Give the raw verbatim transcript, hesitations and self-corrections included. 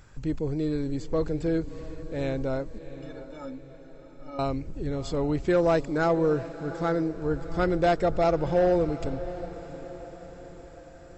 People who needed to be spoken to, and uh, get it done. Um, you know, so we feel like now we're we're climbing we're climbing back up out of a hole, and we can